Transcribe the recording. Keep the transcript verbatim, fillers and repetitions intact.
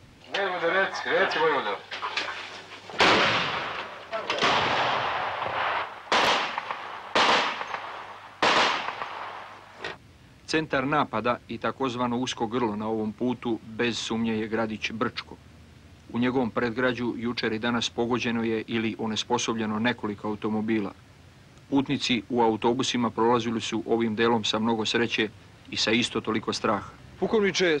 Vojvodo, reci, reci Vojvodo. Centar napada i takozvano usko grlo na ovom putu bez sumnje je gradić Brčko. U njegovom predgrađu jučer i danas pogođeno je ili onesposobljeno nekoliko automobila. Putnici u autobusima prolazili su ovim delom sa mnogo sreće i sa isto toliko straha. Pukovniče,